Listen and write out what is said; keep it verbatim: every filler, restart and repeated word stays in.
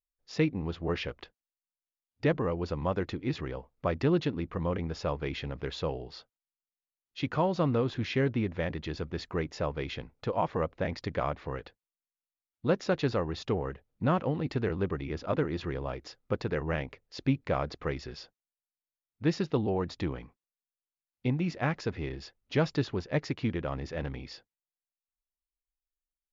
Satan was worshipped. Deborah was a mother to Israel by diligently promoting the salvation of their souls. She calls on those who shared the advantages of this great salvation to offer up thanks to God for it. Let such as are restored, not only to their liberty as other Israelites, but to their rank, speak God's praises. This is the Lord's doing. In these acts of his, justice was executed on his enemies.